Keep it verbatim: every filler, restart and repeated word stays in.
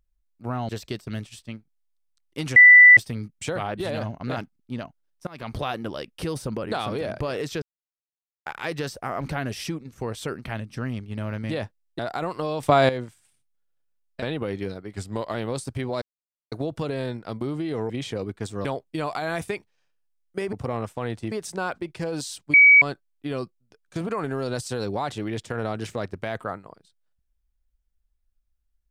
realm just get some interesting, interesting sure. vibes. Yeah, you know, yeah, I'm yeah. not, you know, it's not like I'm plotting to like kill somebody. No, or something, yeah, but it's just, I just, I'm kind of shooting for a certain kind of dream. You know what I mean? Yeah. I don't know if I've had anybody do that because mo I mean, most of the people like, like we'll put in a movie or a T V show because we don't, you know, and I think maybe we'll put on a funny T V. It's not because we want, you know, because we don't even really necessarily watch it. We just turn it on just for like the background noise.